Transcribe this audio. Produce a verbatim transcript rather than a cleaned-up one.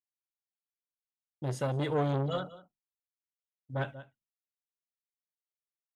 Mesela bir oyunda ben